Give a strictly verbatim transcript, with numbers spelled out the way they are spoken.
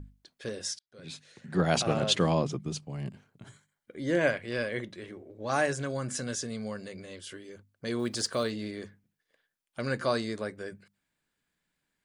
pissed. But just grasping uh, at straws at this point. Yeah, yeah. Why has no one sent us any more nicknames for you? Maybe we just call you. I'm gonna call you like the